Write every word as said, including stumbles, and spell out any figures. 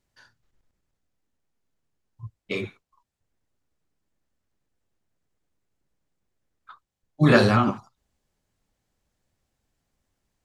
Sì. Uh là là.